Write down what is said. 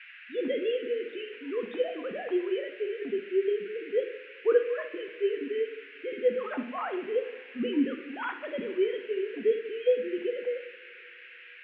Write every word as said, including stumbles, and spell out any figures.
இந்த நீர்வீழ்ச்சி நூற்றி அறுபது அடி உயரத்திலிருந்து கீழே விழுந்து ஒரு குளத்தில் சேர்ந்து சிறிது தூரம் பாய்ந்து மீண்டும் நாற்பது அடி உயரத்திலிருந்து கீழே விழுகிறது.